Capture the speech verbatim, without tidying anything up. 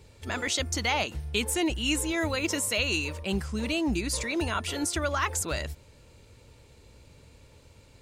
membership today. It's an easier way to save, including new streaming options to relax with.